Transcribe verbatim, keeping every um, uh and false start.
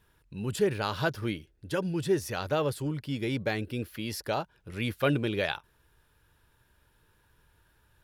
مجھے راحت ہوئی جب مجھے زیادہ وصول کی گئی بینکنگ فیس کا ری فنڈ مل گیا۔